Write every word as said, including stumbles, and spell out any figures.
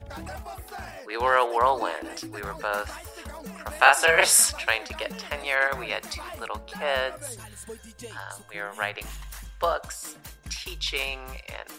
We were a whirlwind. We were both professors trying to get tenure. We had two little kids. Uh, we were writing books, teaching, and